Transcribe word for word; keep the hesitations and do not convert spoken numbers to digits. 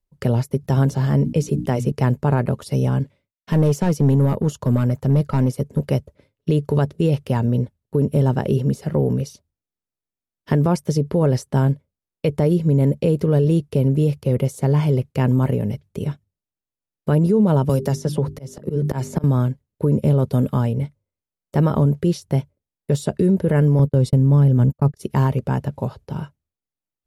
Kelasti tahansa hän esittäisikään paradoksejaan, hän ei saisi minua uskomaan, että mekaaniset nuket liikkuvat viehkeämmin kuin elävä ihmisruumis. Hän vastasi puolestaan, että ihminen ei tule liikkeen viehkeydessä lähellekään marionettia. Vain Jumala voi tässä suhteessa yltää samaan kuin eloton aine. Tämä on piste, jossa ympyrän muotoisen maailman kaksi ääripäätä kohtaa.